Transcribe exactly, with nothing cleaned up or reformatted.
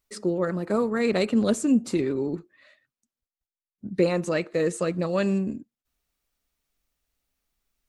school where I'm like, oh, right, I can listen to bands like this. Like no one